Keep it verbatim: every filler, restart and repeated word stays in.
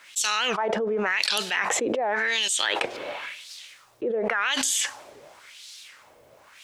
song by Toby Mac called Backseat Driver, and it's like either God's